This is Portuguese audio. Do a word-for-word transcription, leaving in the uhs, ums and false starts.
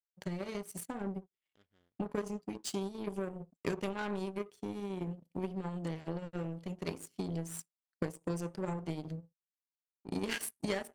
acontece, sabe? Uma coisa intuitiva. Eu tenho uma amiga que o irmão dela tem três filhas com a esposa atual dele. E as, e as